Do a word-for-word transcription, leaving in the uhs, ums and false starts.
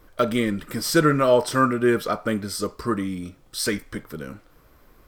Again, considering the alternatives, I think this is a pretty safe pick for them.